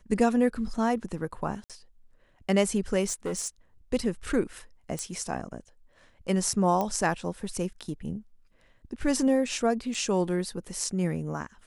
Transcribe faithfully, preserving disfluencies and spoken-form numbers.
The governor complied with the request, and as he placed this bit of proof, as he styled it, in a small satchel for safekeeping, the prisoner shrugged his shoulders with a sneering laugh.